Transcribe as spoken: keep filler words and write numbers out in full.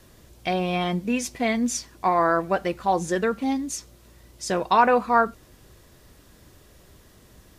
And these pins are what they call zither pins. So auto harp